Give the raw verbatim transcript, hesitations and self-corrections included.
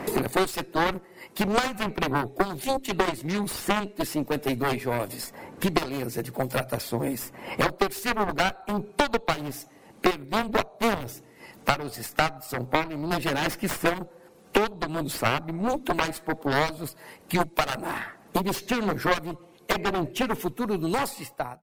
Foi o setor que mais empregou, com vinte e dois mil cento e cinquenta e dois jovens. Que beleza de contratações. É o terceiro lugar em todo o país, perdendo apenas para os estados de São Paulo e Minas Gerais, que são, todo mundo sabe, muito mais populosos que o Paraná. Investir no jovem é garantir o futuro do nosso estado.